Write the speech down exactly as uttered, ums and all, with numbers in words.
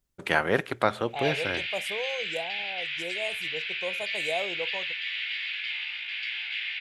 Que a ver qué pasó, A pues, ver qué eh. pasó, ya llegas y ves que todo está callado, y luego cuando te